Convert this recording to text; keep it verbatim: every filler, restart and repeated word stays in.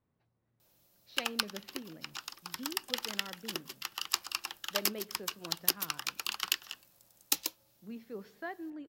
Shame is a feeling deep within our being that makes us want to hide. We feel suddenly